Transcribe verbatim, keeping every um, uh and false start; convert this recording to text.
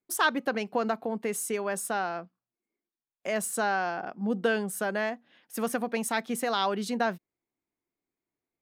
sabe também quando aconteceu essa, essa mudança, né? Se você for pensar que, sei lá, a origem da